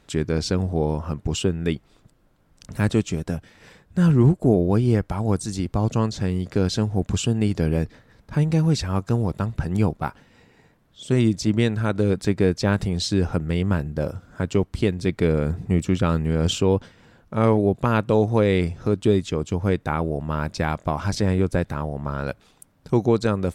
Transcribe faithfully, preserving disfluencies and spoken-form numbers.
觉得生活很不顺利，他就觉得那如果我也把我自己包装成一个生活不顺利的人，他应该会想要跟我当朋友吧。所以即便他的这个家庭是很美满的，他就骗这个女主角的女儿说呃，我爸都会喝醉酒就会打我妈家暴，他现在又在打我妈了。透过这样的